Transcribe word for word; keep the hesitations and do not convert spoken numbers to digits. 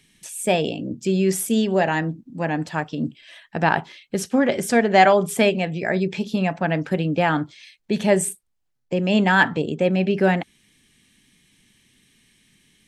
saying. Do you see what I'm what I'm talking about? It's sort of, sort of that old saying of, are you picking up what I'm putting down? Because they may not be. They may be going,